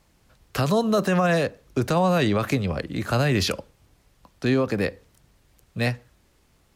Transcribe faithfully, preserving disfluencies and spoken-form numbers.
頼んだ手前歌わないわけにはいかないでしょ。というわけでね、